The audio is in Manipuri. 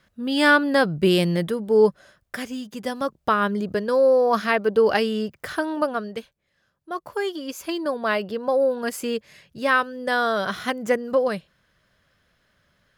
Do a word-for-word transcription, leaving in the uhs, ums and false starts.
ꯃꯤꯌꯥꯝꯅ ꯕꯦꯟꯗ ꯑꯗꯨꯕꯨ ꯀꯔꯤꯒꯤꯗꯃꯛ ꯄꯥꯝꯂꯤꯕꯅꯣ ꯍꯥꯏꯕꯗꯨ ꯑꯩ ꯈꯪꯕ ꯉꯝꯗꯦ꯫ ꯃꯈꯣꯏꯒꯤ ꯏꯁꯩ ꯅꯣꯡꯃꯥꯏꯒꯤ ꯃꯑꯣꯡ ꯑꯁꯤ ꯌꯥꯝꯅ ꯍꯟꯖꯟꯕ ꯑꯣꯏ꯫